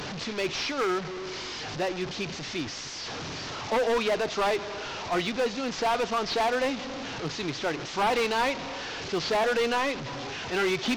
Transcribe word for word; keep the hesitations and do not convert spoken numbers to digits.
to make sure that you keep the feasts. Oh, oh yeah, that's right. Are you guys doing Sabbath on Saturday? Oh, excuse me, starting Friday night till Saturday night? And are you keeping